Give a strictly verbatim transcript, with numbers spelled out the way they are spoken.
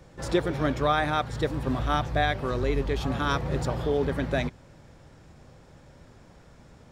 It's different from a dry hop, it's different from a hop back or a late edition hop. It's a whole different thing.